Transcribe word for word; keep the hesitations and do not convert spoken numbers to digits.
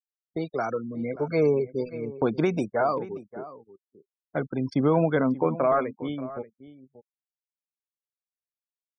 Sí, claro, el muñeco que, que fue criticado, porque al principio como que no encontraba el equipo,